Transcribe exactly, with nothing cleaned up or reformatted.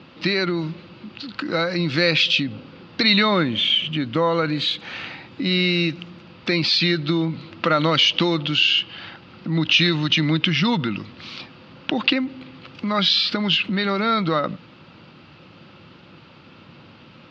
inteiro investe trilhões de dólares e tem sido, para nós todos, motivo de muito júbilo, porque nós estamos melhorando a